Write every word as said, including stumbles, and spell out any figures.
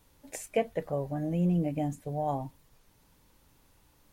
He looked skeptical when leaning against the wall.